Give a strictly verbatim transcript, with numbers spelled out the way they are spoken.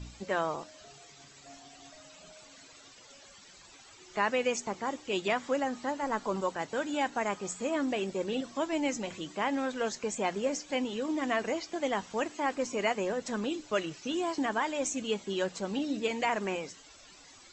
Do. Cabe destacar que ya fue lanzada la convocatoria para que sean veinte mil jóvenes mexicanos los que se adiestren y unan al resto de la fuerza, que será de ocho mil policías navales y dieciocho mil gendarmes.